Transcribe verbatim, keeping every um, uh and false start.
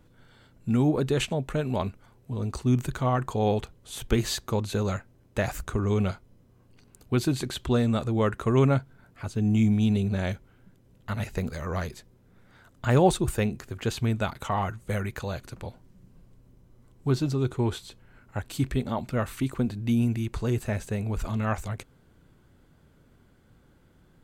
No additional print run will include the card called Space Godzilla Death Corona. Wizards explain that the word Corona has a new meaning now, and I think they're right. I also think they've just made that card very collectible. Wizards of the Coast are keeping up their frequent D and D playtesting with Unearthed.